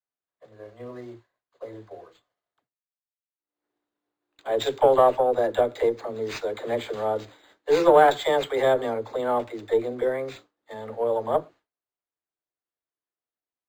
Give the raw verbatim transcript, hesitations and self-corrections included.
and the newly plated bores. I just pulled off all that duct tape from these uh, connection rods. This is the last chance we have now to clean off these big end bearings and oil them up.